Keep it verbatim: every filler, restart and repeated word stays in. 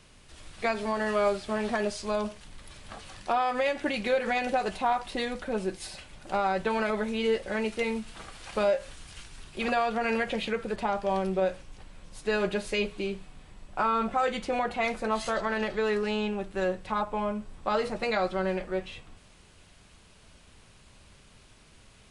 You guys were wondering why I was running kind of slow. Uh, ran pretty good. I ran without the top too, because it's uh, don't want to overheat it or anything. But even though I was running rich, I should have put the top on. But still, just safety. Um, probably do two more tanks, and I'll start running it really lean with the top on. Well, at least I think I was running it rich.